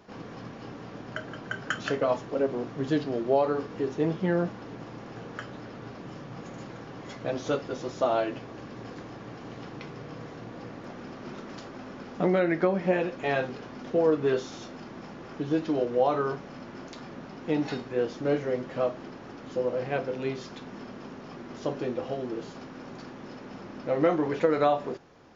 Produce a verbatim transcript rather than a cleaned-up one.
Take off whatever residual water is in here and set this aside. I'm going to go ahead and pour this residual water into this measuring cup so that I have at least something to hold this. Now remember, we started off with